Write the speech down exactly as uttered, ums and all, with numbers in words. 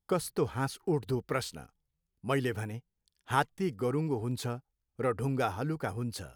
कस्तो हाँसउठ्दो प्रश्न! मैले भनेँ, हात्ती गरुङ्गो हुन्छ र ढुङ्गा हलुका हुन्छ।